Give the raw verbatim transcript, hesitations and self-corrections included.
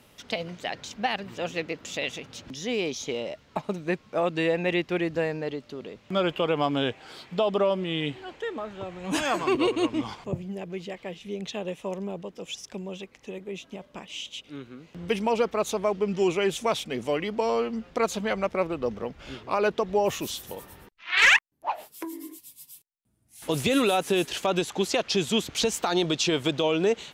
Oszczędzać bardzo, żeby przeżyć. Żyje się od, od emerytury do emerytury. Emeryturę mamy dobrą i... No ty masz dobrą. No ja mam dobrą. No. Powinna być jakaś większa reforma, bo to wszystko może któregoś dnia paść. Mhm. Być może pracowałbym dłużej z własnej woli, bo pracę miałem naprawdę dobrą, mhm. ale to było oszustwo. Od wielu lat trwa dyskusja, czy Z U S przestanie być wydolny.